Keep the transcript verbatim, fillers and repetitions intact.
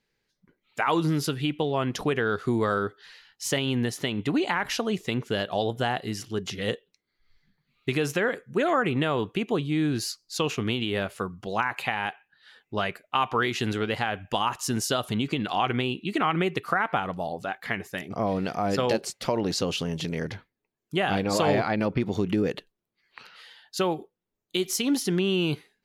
thousands of people on Twitter who are saying this thing. Do we actually think that all of that is legit? Because there, we already know people use social media for black hat like operations where they had bots and stuff, and you can automate you can automate the crap out of all of that kind of thing. Oh no, I, so, that's totally socially engineered. Yeah, I know. So, I, I know people who do it. So it seems to me